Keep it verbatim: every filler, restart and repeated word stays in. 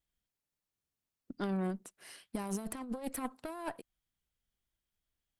Evet. Ya zaten bu etapta